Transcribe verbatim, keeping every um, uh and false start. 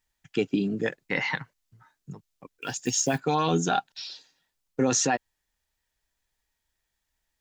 marketing, che è non proprio la stessa cosa, però sai,